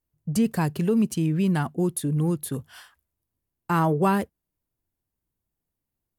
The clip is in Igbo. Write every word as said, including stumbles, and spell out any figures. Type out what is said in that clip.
dịka kilomita iri na otu na otu awa